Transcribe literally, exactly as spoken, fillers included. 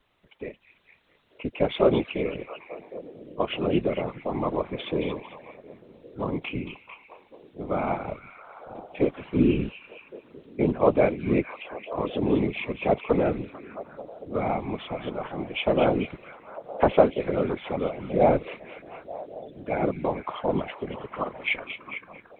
که کسانی که آشنایی دارن با مباحث بانکی و فقهی اینها در یک آزمونی شرکت کنند و مصاحبه هم بشوند، پس از اعلام صلاحیت در بانک ها مشغول به کار بشن.